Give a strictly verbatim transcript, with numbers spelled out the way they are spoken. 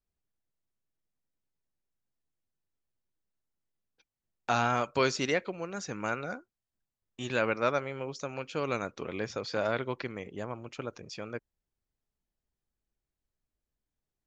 Ah, pues iría como una semana y la verdad a mí me gusta mucho la naturaleza, o sea, algo que me llama mucho la atención de...